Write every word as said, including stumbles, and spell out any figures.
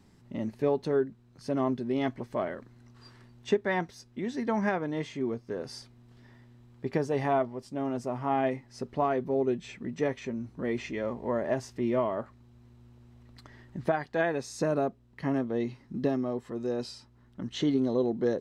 and filtered, sent on to the amplifier. Chip amps usually don't have an issue with this because they have what's known as a high supply voltage rejection ratio, or a S V R. In fact, I had to set up kind of a demo for this. I'm cheating a little bit.